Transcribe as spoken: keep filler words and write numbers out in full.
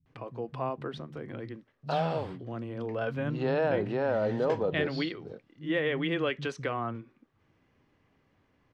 Puckle Pop or something like in oh, twenty eleven. Yeah, I yeah, I know about and this. And we, yeah, yeah, we had like just gone